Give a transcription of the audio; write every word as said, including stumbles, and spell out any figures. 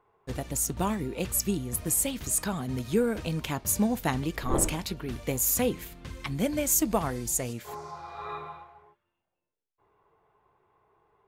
That the Subaru X V is the safest car in the Euro N CAP small family cars category. There's safe, and then there's Subaru Safe.